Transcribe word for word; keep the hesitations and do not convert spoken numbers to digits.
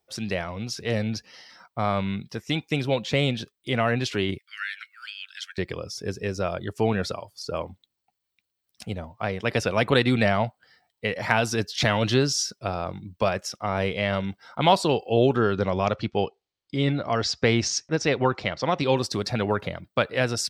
ups and downs, and um, to think things won't change in our industry or in the world is ridiculous. Is is uh, you're fooling yourself. So, you know, I like I said, I like what I do now. It has its challenges, um, but I am I'm also older than a lot of people in our space. Let's say at WordCamps. I'm not the oldest to attend a WordCamp, but as a